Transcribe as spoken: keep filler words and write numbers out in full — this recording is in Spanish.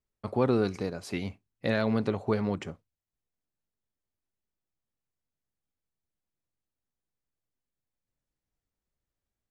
Me acuerdo del Tera, sí. En algún momento lo jugué mucho.